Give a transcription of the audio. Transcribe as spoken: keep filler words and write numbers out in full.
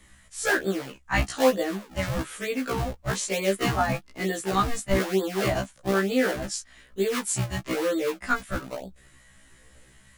Certainly, I told them they were free to go or stay as they liked, and as long as they were with or near us, we would see that they were made comfortable.